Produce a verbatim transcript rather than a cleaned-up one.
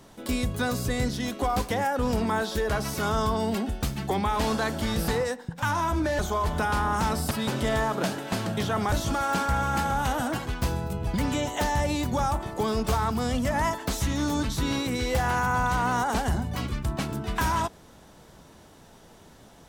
que transcende qualquer uma geração. Como a onda quiser, a mesmo altar se quebra e jamais mais. Ninguém é igual quando amanhece o dia.